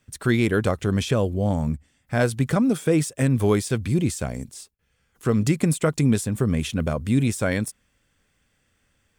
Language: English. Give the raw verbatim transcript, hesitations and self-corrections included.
Its creator, Doctor Michelle Wong, has become the face and voice of beauty science. From deconstructing misinformation about beauty science